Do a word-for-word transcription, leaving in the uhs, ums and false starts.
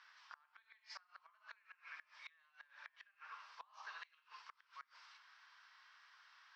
advocate சார்ந்த வழக்கறிஞர்கள் அந்த கட்டிடங்களும் வாஸ்து விதிகளுக்கு உட்பட்டு